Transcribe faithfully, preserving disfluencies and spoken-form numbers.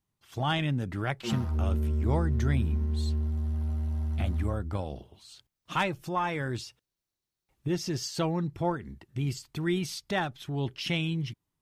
flying in the direction of your dreams and your goals. High flyers, this is so important. These three steps will change